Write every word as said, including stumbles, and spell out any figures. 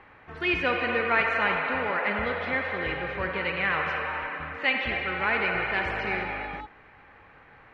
Please open the right side door and look carefully before getting out. Thank you for riding with us to